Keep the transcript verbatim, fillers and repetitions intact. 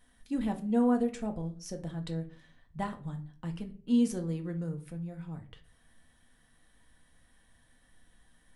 "You have no other trouble," said the hunter. "That one I can easily remove from your heart."